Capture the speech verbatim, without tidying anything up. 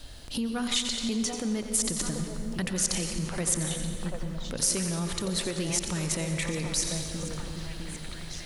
He rushed into the midst of them and was taken prisoner, but soon after was released by his own troops.